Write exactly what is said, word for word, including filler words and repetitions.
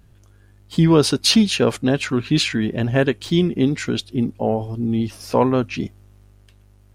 He was a teacher of natural history and had a keen interest in ornithology.